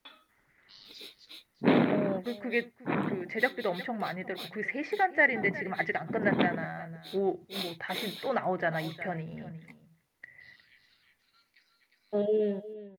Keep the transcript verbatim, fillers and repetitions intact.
어 그 그게 그 제작비도 엄청 많이 들고 그게 세 시간짜리인데 지금 아직 안 끝났잖아. 뭐 뭐 다시 또 나오잖아 이 편이. 어.